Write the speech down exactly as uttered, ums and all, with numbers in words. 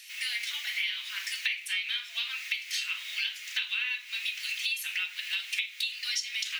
เดินเข้าไปแล้วค่ะคือแปลกใจมากเพราะว่ามันเป็นเขาแล้วแต่ว่ามันมีพื้นที่สำหรับเหมือนเราเทรคกิ้งด้วยใช่ไหมคะ